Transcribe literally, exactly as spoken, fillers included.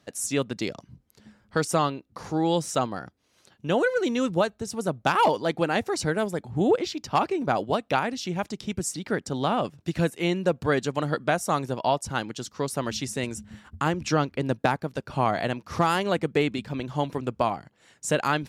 It sealed the deal. Her song, Cruel Summer. No one really knew what this was about. Like, when I first heard it, I was like, who is she talking about? What guy does she have to keep a secret to love? Because in the bridge of one of her best songs of all time, which is Cruel Summer, she sings, I'm drunk in the back of the car and I'm crying like a baby coming home from the bar. Said I'm